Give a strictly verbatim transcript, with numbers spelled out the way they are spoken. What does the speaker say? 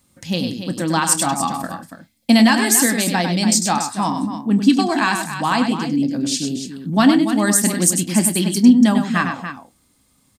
pay with their last job offer. In another survey by Mint dot com, when people were asked why they didn't negotiate, one in four said it was because they didn't know how.